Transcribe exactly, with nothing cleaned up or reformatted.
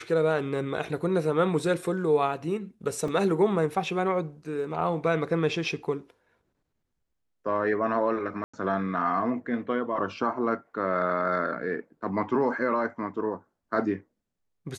المشكله بقى ان لما احنا كنا تمام وزي الفل وقاعدين، بس لما اهله جم ما ينفعش بقى نقعد معاهم بقى، المكان ما يشيلش الكل. طيب انا هقول لك مثلا، ممكن طيب ارشح لك، آه، إيه، طب مطروح، ايه رايك في مطروح؟ هاديه.